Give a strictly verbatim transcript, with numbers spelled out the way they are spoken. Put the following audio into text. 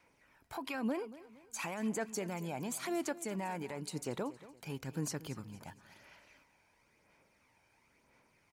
폭염은 자연적 재난이 아닌 사회적 재난이란 주제로 데이터 분석해봅니다.